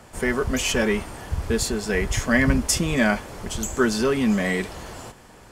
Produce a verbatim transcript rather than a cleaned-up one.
favorite machete. This is a Tramontina, which is Brazilian made.